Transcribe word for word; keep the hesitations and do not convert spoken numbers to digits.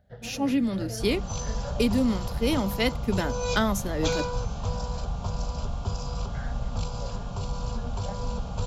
changer mon dossier et de montrer en fait que ben un ça n'avait pas